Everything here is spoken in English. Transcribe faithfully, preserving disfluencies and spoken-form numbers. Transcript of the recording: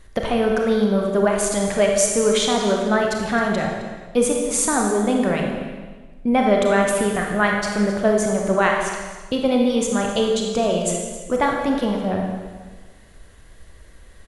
The pale gleam over the western cliffs threw a shadow of light behind her, as if the sun were lingering. Never do I see that light from the closing of the west, even in these my aged days, without thinking of her.